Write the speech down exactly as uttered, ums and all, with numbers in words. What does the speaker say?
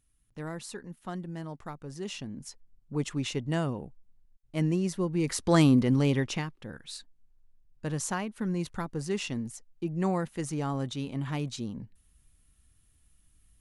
There are certain fundamental propositions which we should know, and these will be explained in later chapters. But aside from these propositions, ignore physiology and hygiene.